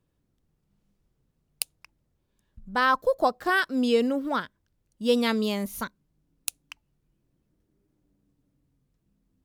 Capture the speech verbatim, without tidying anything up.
Baako kɔka mmienu ho a, yenya mmiɛnsa.